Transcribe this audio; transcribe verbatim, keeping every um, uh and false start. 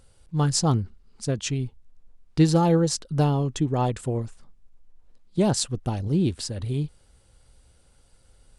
"My son," said she, "desirest thou to ride forth?" "Yes, with thy leave," said he.